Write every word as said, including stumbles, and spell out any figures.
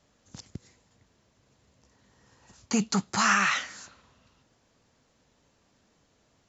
ты тупа